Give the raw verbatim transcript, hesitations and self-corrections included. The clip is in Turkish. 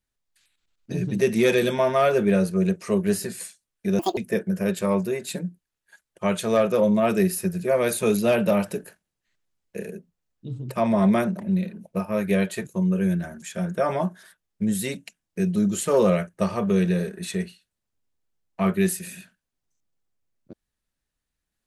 Hı E, bir hı. de diğer elemanlar da biraz böyle progresif ya da tek death metal çaldığı için parçalarda onlar da hissediliyor ve sözler de artık e, Hı hı. tamamen hani daha gerçek konulara yönelmiş halde ama müzik e, duygusal olarak daha böyle şey agresif.